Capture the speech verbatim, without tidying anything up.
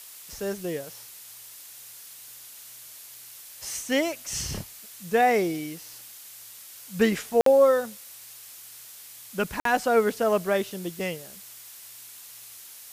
It says this. Six days before the Passover celebration began,